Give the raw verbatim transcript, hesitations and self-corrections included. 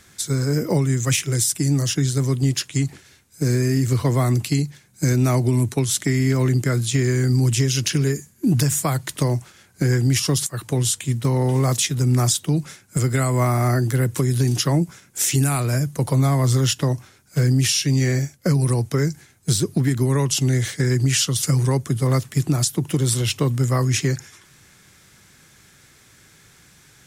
Oli Wasilewskiej, naszej zawodniczki i wychowanki na ogólnopolskiej olimpiadzie młodzieży, czyli de facto w Mistrzostwach Polski do lat siedemnastu. Wygrała grę pojedynczą. W finale pokonała zresztą mistrzynię Europy z ubiegłorocznych Mistrzostw Europy do lat piętnastu, które zresztą odbywały się